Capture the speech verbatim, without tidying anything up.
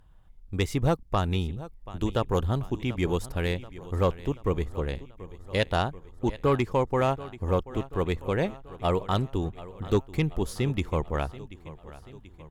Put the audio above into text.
বেছিভাগ পানী দুটা প্ৰধান সুঁতি ব্যৱস্থাৰে হ্ৰদটোত প্ৰৱেশ কৰে; এটা উত্তৰ দিশৰ পৰা হ্ৰদটোত প্ৰৱেশ কৰে আৰু আনটো দক্ষিণ-পশ্চিম দিশৰ পৰা।